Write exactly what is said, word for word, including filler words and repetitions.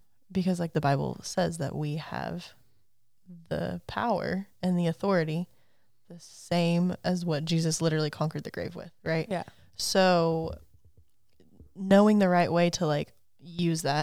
because like the Bible says that we have the power and the authority the same as what Jesus literally conquered the grave with, right? Yeah. So knowing the right way to like use that